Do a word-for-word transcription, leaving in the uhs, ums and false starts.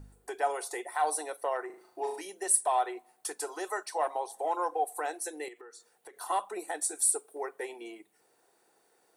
the Delaware State Housing Authority, will lead this body to deliver to our most vulnerable friends and neighbors the comprehensive support they need